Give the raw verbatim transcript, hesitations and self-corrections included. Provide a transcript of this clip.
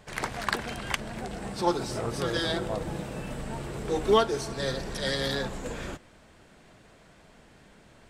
そうです。それで僕はですね、えー